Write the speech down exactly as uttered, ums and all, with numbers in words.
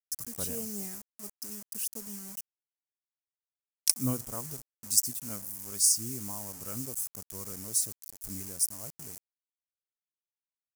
исключение. Вот ты что думаешь? Ну, это правда. Действительно, в России мало брендов, которые носят фамилии основателей.